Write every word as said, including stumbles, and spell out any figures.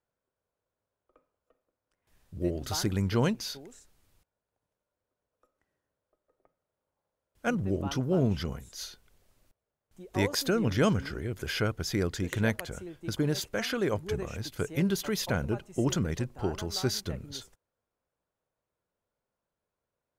wall-to-ceiling joints, and wall-to-wall joints. The external geometry of the Sherpa C L T connector has been especially optimized for industry-standard automated portal systems.